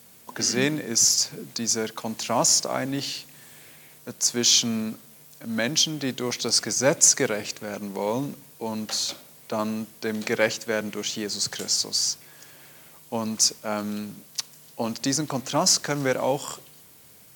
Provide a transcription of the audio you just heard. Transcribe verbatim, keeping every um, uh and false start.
Gesehen ist dieser Kontrast eigentlich zwischen Menschen, die durch das Gesetz gerecht werden wollen und dann dem gerecht werden durch Jesus Christus. Und, ähm, und diesen Kontrast können wir auch